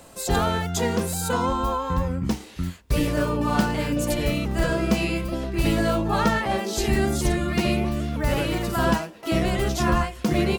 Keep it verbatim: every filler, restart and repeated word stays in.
Start to soar. Be the one and take the lead. Be the one and choose to read. Ready to fly, give it a try. Reading